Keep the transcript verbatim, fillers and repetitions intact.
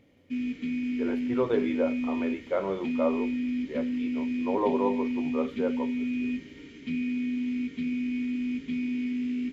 El estilo de vida americano educado de Aquino no logró acostumbrarse a confesión.